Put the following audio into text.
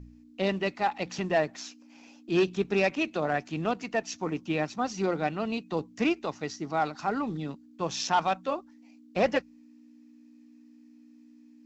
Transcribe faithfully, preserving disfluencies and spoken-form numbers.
έντεκα εξήντα έξι. Η Κυπριακή τώρα κοινότητα της πολιτείας μας διοργανώνει το τρίτο φεστιβάλ χαλούμιου το Σάββατο έντεκα